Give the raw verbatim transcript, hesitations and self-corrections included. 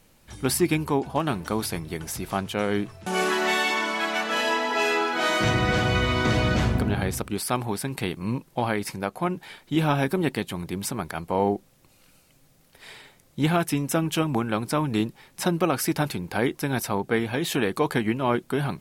律師警告可能構成刑事犯罪。今日係十月三號星期五，我係程達坤，以下係今日嘅重點新聞簡報。以哈戰爭將滿兩週年，親巴勒斯坦團體正係籌備喺雪梨歌劇院內舉行